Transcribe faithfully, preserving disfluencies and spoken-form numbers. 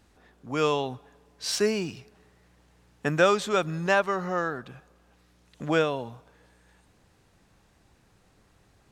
will see. And those who have never heard will